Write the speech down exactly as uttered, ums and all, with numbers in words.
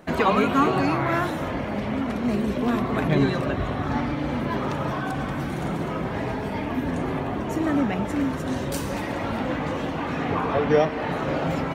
Trời ơi, có ký quá. Cái này gì quá các bạn. Xin lên đi bạn, xin. Đâu chưa?